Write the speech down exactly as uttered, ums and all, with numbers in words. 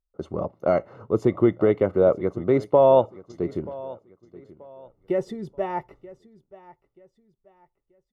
as well. All right, let's take a quick break. After that, we got some baseball. Stay tuned. Guess who's back? Guess who's back? Guess who's back?